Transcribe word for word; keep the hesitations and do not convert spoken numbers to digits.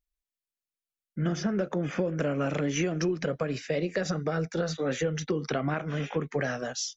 No s'han de confondre les regions ultraperifèriques amb altres regions d'ultramar no incorporades.